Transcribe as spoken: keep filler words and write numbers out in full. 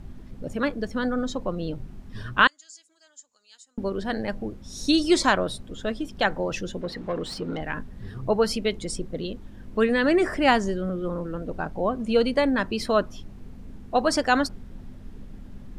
Το θέμα, το θέμα είναι το νοσοκομείο. Mm-hmm. Αν ζωσεύουμε τα νοσοκομεία μπορούσαν να έχουν χίλιους αρρώστους, όχι διακόσιους όπως μπορούν σήμερα, mm-hmm. όπως είπε και εσύ πριν, μπορεί να μην χρειάζεται τον ούλον το κακό, διότι ήταν να πεις ότι όπως έκαμε